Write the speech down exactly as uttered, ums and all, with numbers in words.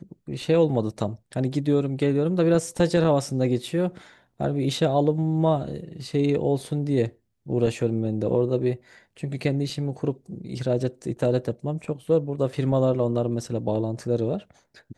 şey olmadı tam. Hani gidiyorum geliyorum da biraz stajyer havasında geçiyor. Hani bir işe alınma e, şeyi olsun diye uğraşıyorum ben de. Orada bir, çünkü kendi işimi kurup ihracat, ithalat yapmam çok zor. Burada firmalarla onların mesela bağlantıları var.